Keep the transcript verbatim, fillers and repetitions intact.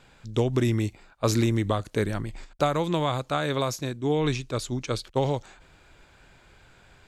dobrými a zlými baktériami. Tá rovnováha, tá je vlastne dôležitá súčasť toho.